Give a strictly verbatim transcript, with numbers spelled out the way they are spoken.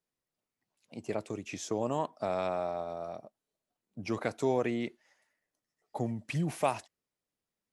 i tiratori ci sono, uh, giocatori con più fatti